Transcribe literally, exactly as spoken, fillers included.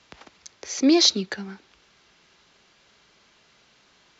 смешникова